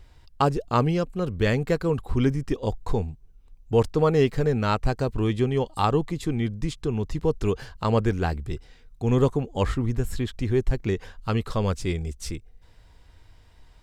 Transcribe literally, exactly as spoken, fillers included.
আজ আমি আপনার ব্যাঙ্ক অ্যাকাউন্ট খুলে দিতে অক্ষম। বর্তমানে এখানে না থাকা প্রয়োজনীয় আরও কিছু নির্দিষ্ট নথিপত্র আমাদের লাগবে। কোনোরকম অসুবিধা সৃষ্টি হয়ে থাকলে আমি ক্ষমা চেয়ে নিচ্ছি।